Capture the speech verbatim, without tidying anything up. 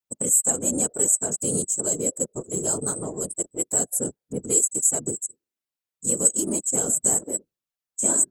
представление о происхождении человека и повлиял на новую интерпретацию библейских событий. Его имя Чарльз Дарвин. Чарльз